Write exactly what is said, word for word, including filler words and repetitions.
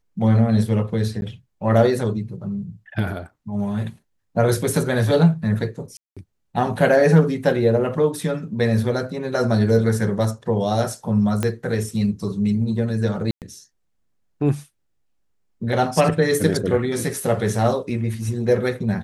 Bueno, Venezuela puede ser. O Arabia Saudita también. Ajá. Vamos a ver. La respuesta es Venezuela, en efecto. Aunque Arabia Saudita lidera la producción, Venezuela tiene las mayores reservas probadas con más de trescientos mil millones de barriles. Mm, Gran sí, parte de este Venezuela. petróleo es extrapesado y difícil de refinar.